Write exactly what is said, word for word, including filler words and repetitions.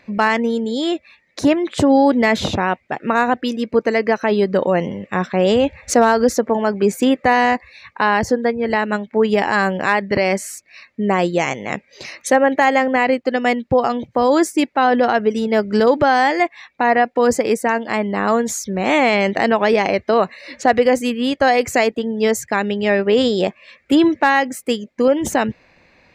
Bani ni Kim Chu na shop. Makakapili po talaga kayo doon. Okay? Sa mga gusto pong magbisita, uh, sundan nyo lamang po ang address na yan. Samantalang narito naman po ang post si Paolo Avellino Global para po sa isang announcement. Ano kaya ito? Sabi kasi dito, exciting news coming your way. Team Pag, stay tuned sa